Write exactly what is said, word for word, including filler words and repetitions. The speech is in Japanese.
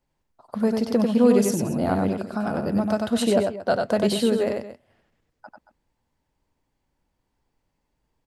北米って言っても広いですもんね、アメリカ、カナダで。また都市だったり州で。